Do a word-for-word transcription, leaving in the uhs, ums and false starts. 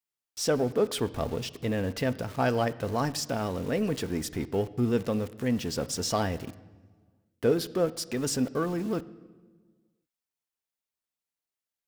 Several books were published in an attempt to highlight the lifestyle and language of these people who lived on the fringes of society. Those books give us an early look